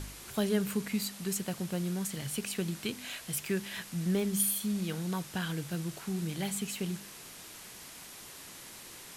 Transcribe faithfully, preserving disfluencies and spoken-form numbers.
Troisième focus de cet accompagnement, c'est la sexualité, parce que même si on n'en parle pas beaucoup, mais la sexualité